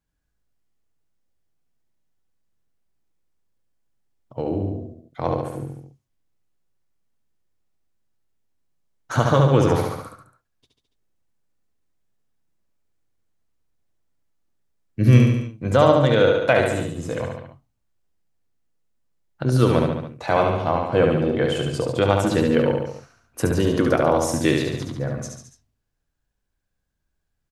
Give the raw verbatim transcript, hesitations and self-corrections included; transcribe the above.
哦，高尔夫，哈哈，为什么？嗯哼，你知道那个戴资颖是谁吗？他就是我们台湾好像很有名的一个选手，就是他之前有曾经一度打到世界前几这样子。